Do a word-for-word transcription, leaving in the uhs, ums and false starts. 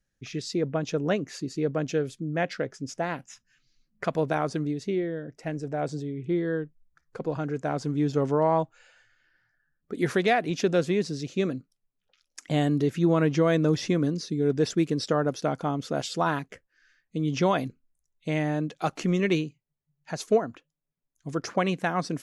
You should see a bunch of links. You see a bunch of metrics and stats. A couple of thousand views here, tens of thousands of views here, a couple of hundred thousand views overall. But you forget each of those views is a human. And if you want to join those humans, you go to this week in startups dot com slash Slack and you join. And a community has formed. Over twenty thousand